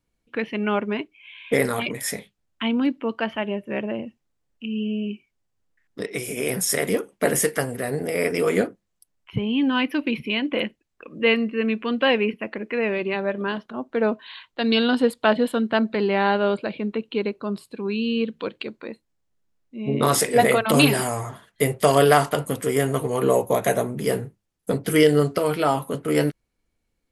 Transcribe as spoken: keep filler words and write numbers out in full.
que es enorme. Hay, Enorme, sí. hay muy pocas áreas verdes y Eh, ¿En serio? Parece tan grande, digo yo. sí, no hay suficientes. Desde mi punto de vista, creo que debería haber más, ¿no? Pero también los espacios son tan peleados, la gente quiere construir porque pues No eh, sé, la en todos economía. lados, en todos lados están construyendo como locos, acá también. Construyendo en todos lados, construyendo.